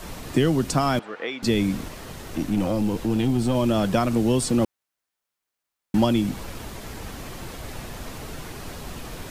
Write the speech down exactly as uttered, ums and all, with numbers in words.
there were times where A J, you know, when it was on uh, Donovan Wilson or Money,